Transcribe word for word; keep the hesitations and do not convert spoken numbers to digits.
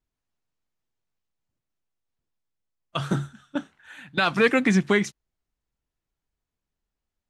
No, pero yo creo que se fue